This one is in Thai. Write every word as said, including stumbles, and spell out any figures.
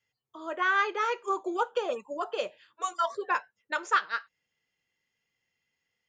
เออ ได้ ๆ เออ กูว่าเก๋ กูว่าเก๋ มึง แล้วคือแบบน้ำสังอะ